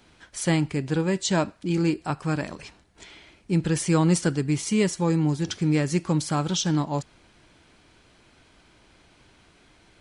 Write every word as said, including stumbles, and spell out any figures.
senke drveća ili akvareli. Impresionista Debussy je svojim muzičkim jezikom savršeno